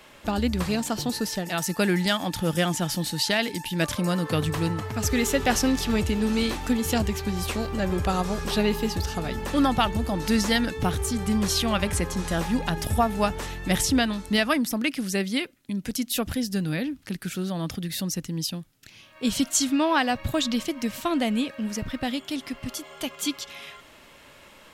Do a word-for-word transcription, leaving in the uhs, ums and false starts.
Parler de réinsertion sociale. Alors c'est quoi le lien entre réinsertion sociale et puis matrimoine au cœur du Glone ? Parce que les sept personnes qui ont été nommées commissaires d'exposition n'avaient auparavant jamais fait ce travail. On en parle donc en deuxième partie d'émission avec cette interview à trois voix. Merci Manon. Mais avant, il me semblait que vous aviez une petite surprise de Noël, quelque chose en introduction de cette émission. Effectivement, à l'approche des fêtes de fin d'année, on vous a préparé quelques petites tactiques